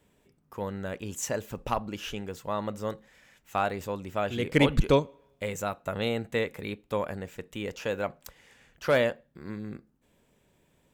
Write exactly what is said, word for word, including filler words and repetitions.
con il self-publishing su Amazon, fare i soldi facili. Le cripto? Oggi... Esattamente, cripto, N F T, eccetera. Cioè, mh,